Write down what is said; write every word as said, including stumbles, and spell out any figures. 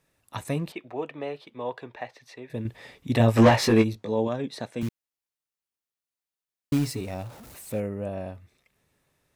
I think it would make it more competitive and you'd have less of these blowouts. I think it's easier for uh,